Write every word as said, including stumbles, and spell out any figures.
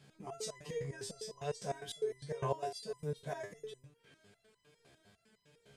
non-site kicking us since the last time, so he's got all that stuff in his package. And